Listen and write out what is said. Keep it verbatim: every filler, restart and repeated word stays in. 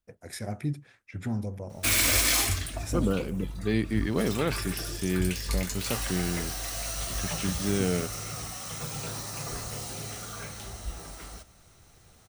accès rapide, je vais plus en avoir en c'est ça Ouais, le bah, truc. bah, bah, et et ouais, voilà, c'est c'est c'est un peu ça que que je te disais, heu